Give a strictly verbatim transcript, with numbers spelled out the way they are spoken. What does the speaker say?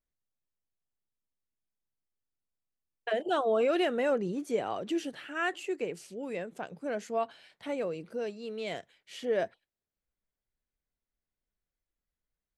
等等，我有点没有理解哦，就是他去给服务员反馈了说，他有一个意面是